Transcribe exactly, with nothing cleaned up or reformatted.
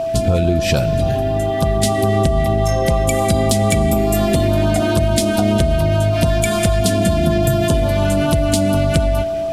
pollution.